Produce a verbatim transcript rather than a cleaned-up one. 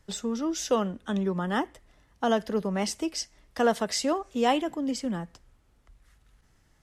Els usos són enllumenat, electrodomèstics, calefacció i aire condicionat.